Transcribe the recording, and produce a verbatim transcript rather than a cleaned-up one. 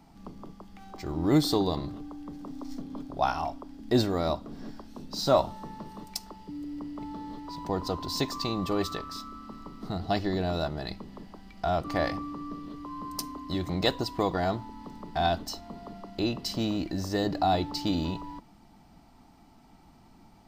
Jerusalem. Wow. Israel. So, supports up to sixteen joysticks. Like you're going to have that many. Okay. You can get this program at A T Z I T